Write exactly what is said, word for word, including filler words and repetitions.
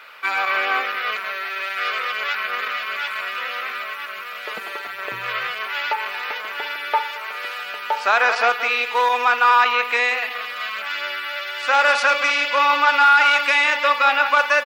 सरस्वती को मनाई के सरस्वती को मनाई के तो गणपति